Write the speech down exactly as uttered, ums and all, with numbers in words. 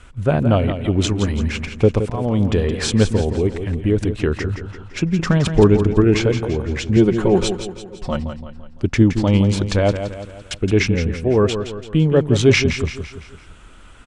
That night, it was arranged that the following day Smith Oldwick and Bertha Kircher should be transported to British headquarters near the coast plain, the two planes attached expeditionary force being requisitioned for